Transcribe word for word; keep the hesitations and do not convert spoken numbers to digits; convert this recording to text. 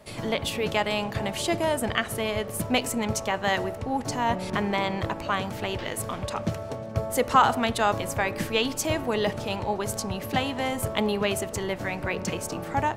Literally getting kind of sugars and acids, mixing them together with water, and then applying flavours on top. So part of my job is very creative. We're looking always to new flavours and new ways of delivering great tasting products.